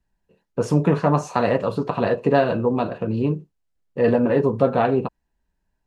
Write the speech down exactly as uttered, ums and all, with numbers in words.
بس ممكن خمس حلقات او ست حلقات كده اللي هم الاخرانيين، آه، لما لقيت الضجه عاليه